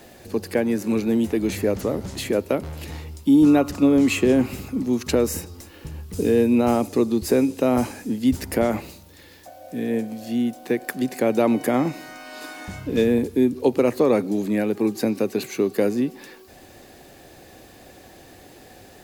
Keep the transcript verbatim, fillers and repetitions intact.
spotkanie z możnymi tego świata, świata i natknąłem się wówczas na producenta Witka, Witek, Witka Adamka, operatora głównie, ale producenta też przy okazji.